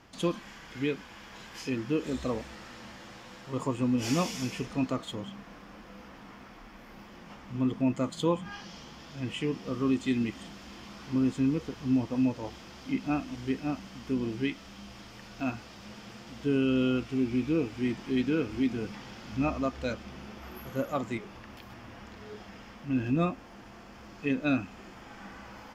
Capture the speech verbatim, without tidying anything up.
كونتاكتور كبير إل دو إل ثلاثة ويخرجوا من هنا نمشيو للكونتاكتور. من الكونتاكتور نمشيو للروليتي الميك الروليتي الميك الموتور إي واحد في واحد دبليو في واحد دبليو في اثنين في اثنين في اثنين. هنا لابتير هذا أرضي. من هنا إل واحد